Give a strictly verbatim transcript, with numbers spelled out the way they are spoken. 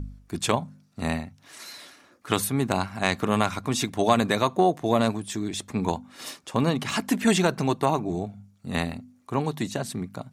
그렇죠? 예. 그렇습니다. 예, 그러나 가끔씩 보관해 내가 꼭 보관하고 싶은 거 저는 이렇게 하트 표시 같은 것도 하고 예, 그런 것도 있지 않습니까?